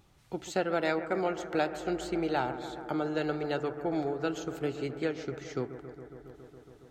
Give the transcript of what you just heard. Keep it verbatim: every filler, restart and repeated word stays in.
Observareu que molts plats són similars, amb el denominador comú del sofregit i el xup-xup.